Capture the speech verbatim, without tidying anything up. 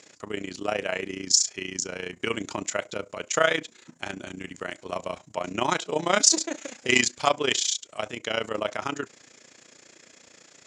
probably in his late eighties. He's a building contractor by trade and a nudie rank lover by night almost. He's published, I think, over like a hundred